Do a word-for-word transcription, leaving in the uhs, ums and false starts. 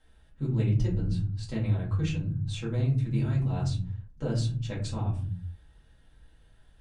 who Lady Tippins, standing on a cushion, surveying through the eyeglass, thus checks off.